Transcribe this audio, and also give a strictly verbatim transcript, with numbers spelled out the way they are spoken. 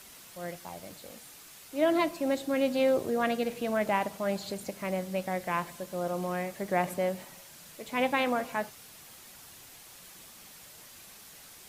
four to five inches. We don't have too much more to do. We want to get a few more data points just to kind of make our graphs look a little more progressive. We're trying to find more calculations.